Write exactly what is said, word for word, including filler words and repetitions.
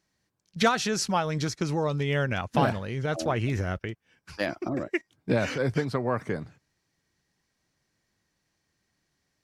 Josh is smiling just because we're on the air now. Finally, yeah. That's why he's happy. Yeah. All right. Yeah, things are working.